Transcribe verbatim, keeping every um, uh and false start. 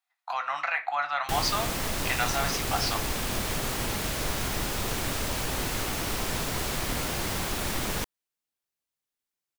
con un recuerdo hermoso que no sabes si pasó.